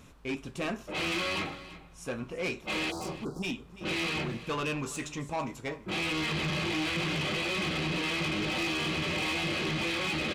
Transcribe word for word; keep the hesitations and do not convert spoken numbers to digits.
eighth to tenth, seventh to eighth. Repeat. We fill it in with six string palm beats, okay?